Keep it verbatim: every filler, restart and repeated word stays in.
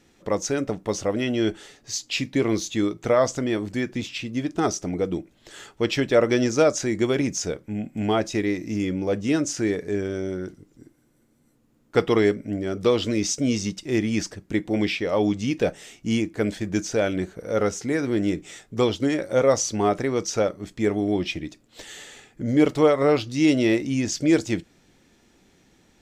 процентов по сравнению с четырнадцатью трастами в две тысячи девятнадцатом году. В отчете организации говорится, матери и младенцы, э, которые должны снизить риск при помощи аудита и конфиденциальных расследований, должны рассматриваться в первую очередь. Мертворождение и смерти